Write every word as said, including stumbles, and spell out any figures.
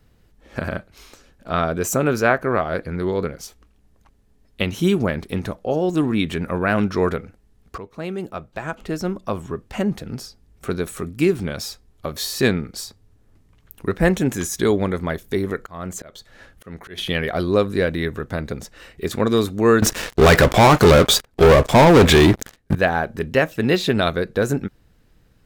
uh, the son of Zechariah in the wilderness. And he went into all the region around Jordan, proclaiming a baptism of repentance for the forgiveness of sins. Repentance is still one of my favorite concepts from Christianity. I love the idea of repentance. It's one of those words like apocalypse or apology that the definition of it doesn't